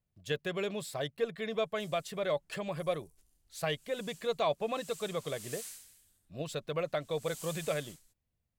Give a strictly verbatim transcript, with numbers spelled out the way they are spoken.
ଯେତେବେଳେ ମୁଁ ସାଇକେଲ କିଣିବା ପାଇଁ ବାଛିବାରେ ଅକ୍ଷମ ହେବାରୁ ସାଇକେଲ ବିକ୍ରେତା ଅପମାନିତ କରିବାକୁ ଲାଗିଲେ, ମୁଁ ସେତେବେଳେ ତାଙ୍କ ଉପରେ କ୍ରୋଧିତ ହେଲି।